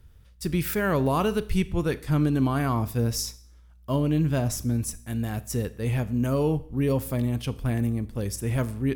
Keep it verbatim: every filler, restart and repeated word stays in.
To be fair, a lot of the people that come into my office own investments, and that's it. They have no real financial planning in place. They have re-